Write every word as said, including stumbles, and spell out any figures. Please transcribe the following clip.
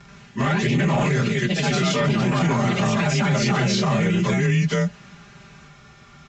ma anche di memoria, perché è necessario continuare a pensare alle proprie vite